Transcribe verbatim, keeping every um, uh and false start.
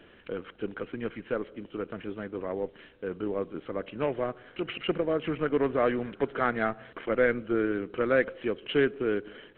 w tym kasynie oficerskim, które tam się znajdowało, była sala kinowa. Przeprowadzać różnego rodzaju spotkania, kwerendy, prelekcje, odczyty.